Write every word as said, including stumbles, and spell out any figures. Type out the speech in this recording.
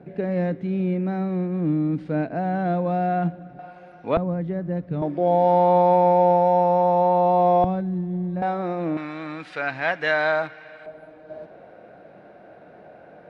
يتيما فآوى ووجدك ضالا فهدى